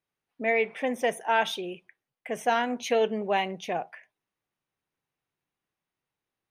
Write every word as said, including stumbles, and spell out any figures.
married Princess Ashi, Khasan Chodron Wangchuck.